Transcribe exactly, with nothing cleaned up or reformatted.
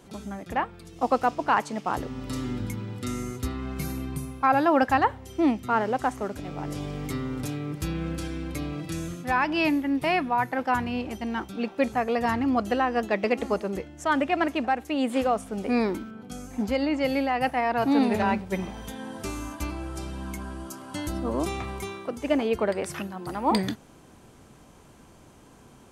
వేసుకుంటున్నాం. ఇక్కడ ఒక కప్పు కాచిన పాలు. పాలలో ఉడకాలా? పాలలో కాస్త ఉడకనివ్వాలి. రాగి ఏంటంటే వాటర్ కానీ ఏదైనా లిక్విడ్ తగలగానే ముద్దలాగా గడ్డగట్టిపోతుంది. సో అందుకే మనకి బర్ఫీ ఈజీగా వస్తుంది. జల్లీ జల్లీ లాగా తయారవుతుంది రాగి పిండి. సో కొద్దిగా నెయ్యి కూడా వేసుకుందాం మనము.